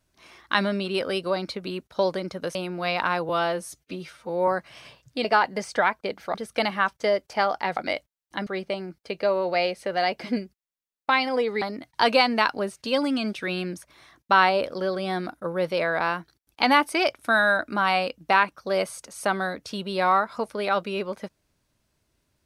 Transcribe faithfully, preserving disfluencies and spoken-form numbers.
I'm immediately going to be pulled into the same way I was before you know, got distracted from. I'm just going to have to tell everyone it. I'm everything to go away so that I can finally read. And again, that was Dealing in Dreams by Lilium Rivera. And that's it for my backlist summer T B R. Hopefully I'll be able to